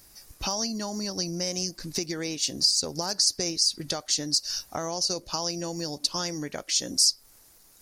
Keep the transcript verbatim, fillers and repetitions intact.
Polynomially many configurations, so log space reductions are also polynomial time reductions.